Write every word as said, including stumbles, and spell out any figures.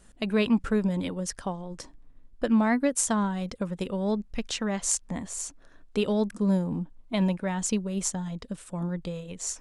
A great improvement it was called, but Margaret sighed over the old picturesqueness, the old gloom, and the grassy wayside of former days.